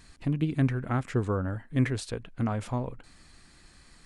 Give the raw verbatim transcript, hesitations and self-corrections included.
Kennedy entered after Werner, interested, and I followed.